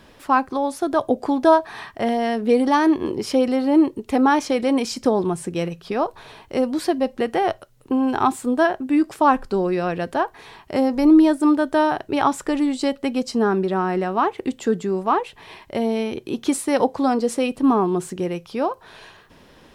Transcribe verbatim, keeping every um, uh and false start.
Farklı olsa da okulda e, verilen şeylerin, temel şeylerin eşit olması gerekiyor. E, bu sebeple de aslında büyük fark doğuyor arada. E, benim yazımda da bir asgari ücretle geçinen bir aile var. Üç çocuğu var. E, ikisi okul öncesi eğitim alması gerekiyor.